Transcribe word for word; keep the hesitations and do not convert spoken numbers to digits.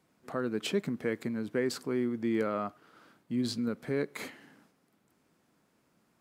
part of the chicken picking is basically the uh, using the pick